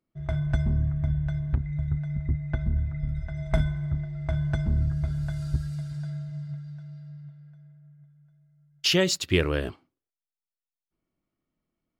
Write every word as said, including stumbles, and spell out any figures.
Часть первая.